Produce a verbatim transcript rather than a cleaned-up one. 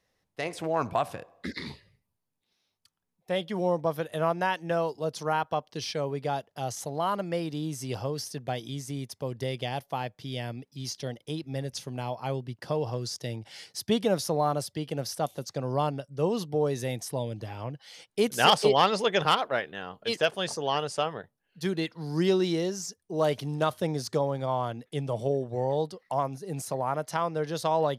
Thanks, Warren Buffett. Thank you, Warren Buffett. And on that note, let's wrap up the show. We got uh, Solana Made Easy, hosted by Easy Eats Bodega at five P M Eastern. Eight minutes from now, I will be co-hosting. Speaking of Solana, speaking of stuff that's going to run, those boys ain't slowing down. It's now Solana's it, looking hot right now. It's it, definitely Solana summer. Dude, it really is like nothing is going on in the whole world on in Solana Town. They're just all like